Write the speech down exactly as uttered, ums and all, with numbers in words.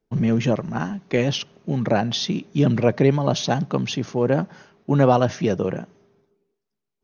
El meu germà, que és un ranci i em recrema la sang com si fora una bala fiadora.